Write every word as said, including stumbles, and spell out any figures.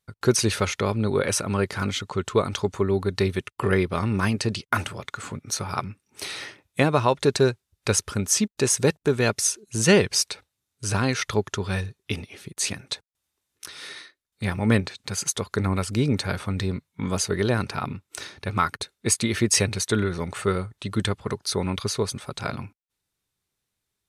kürzlich verstorbene U S-amerikanische Kulturanthropologe David Graeber meinte, die Antwort gefunden zu haben. Er behauptete, das Prinzip des Wettbewerbs selbst sei strukturell ineffizient. Ja, Moment, das ist doch genau das Gegenteil von dem, was wir gelernt haben. Der Markt ist die effizienteste Lösung für die Güterproduktion und Ressourcenverteilung.